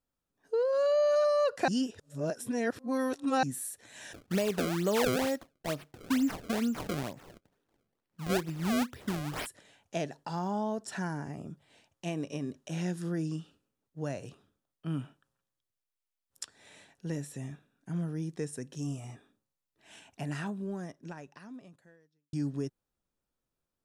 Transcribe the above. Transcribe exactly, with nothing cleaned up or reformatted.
What's there for my peace? May the Lord of peace himself give you peace at all time and in every way. Mm. Listen, I'm going to read this again. And I want, like, I'm encouraging you with